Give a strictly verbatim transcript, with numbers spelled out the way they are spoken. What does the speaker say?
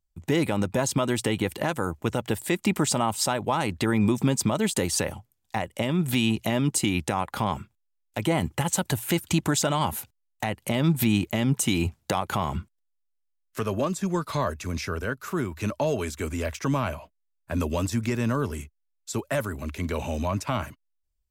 Big on the best Mother's Day gift ever with up to fifty percent off site-wide during Movement's Mother's Day sale at M V M T dot com. Again, that's up to fifty percent off at M V M T dot com. For the ones who work hard to ensure their crew can always go the extra mile, and the ones who get in early so everyone can go home on time,